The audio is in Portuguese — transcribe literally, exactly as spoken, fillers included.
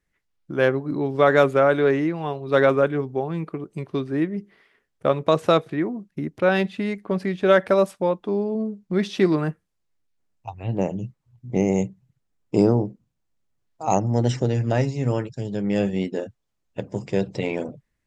Leva o- os agasalhos aí, um- uns agasalhos bons, inclu- inclusive, pra não passar frio e pra gente conseguir tirar aquelas fotos no estilo, né? É verdade. É, eu, ah, uma das coisas mais irônicas da minha vida é porque eu tenho